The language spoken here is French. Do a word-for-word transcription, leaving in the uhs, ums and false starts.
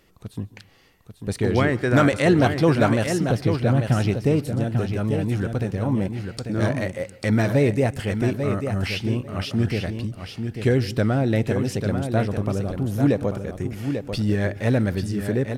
Continue. Continue. Parce que ouais, je... Non, mais elle, Marie-Claude, je la remercie parce que justement, quand j'étais étudiante de dernière année, je ne voulais pas t'interrompre, mais elle m'avait aidé à traiter un chien en chimiothérapie que justement, l'interniste avec la moustache dont on parlait tantôt ne voulait pas traiter. Puis elle, elle m'avait dit, Philippe,